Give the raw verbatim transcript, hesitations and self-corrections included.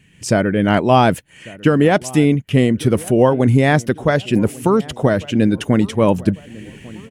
Saturday Night Live. Saturday Jeremy Night Epstein Live. came to the fore when he asked a question, the first question in the twenty twelve debate.